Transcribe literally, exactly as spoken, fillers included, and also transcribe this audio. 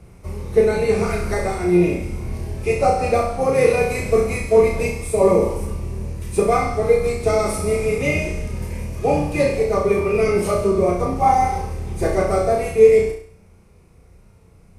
Kena lihat keadaan ini. Kita tidak boleh lagi pergi politik solo. Sebab politik cara sendiri ini mungkin kita boleh menang satu dua tempat. Saya kata tadi di